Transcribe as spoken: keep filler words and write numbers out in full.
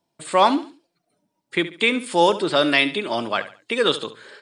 From fifteen four two thousand nineteen onward. ठीक है दोस्तों,